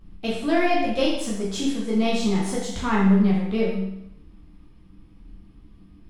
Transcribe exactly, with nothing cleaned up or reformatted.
A flurry at the gates of the chief of the nation at such a time would never do.